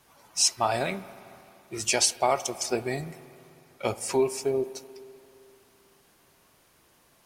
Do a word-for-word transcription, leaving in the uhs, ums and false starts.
Smiling is just part of living a fulfilled